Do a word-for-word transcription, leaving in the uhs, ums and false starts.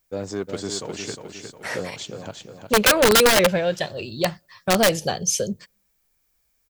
但是不是首选的这种形象。你跟我另外一个朋友讲的一样，然后他也是男生。